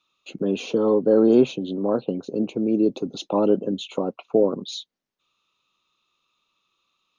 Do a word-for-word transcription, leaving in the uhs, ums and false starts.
may show variations in markings intermediate to the spotted and striped forms.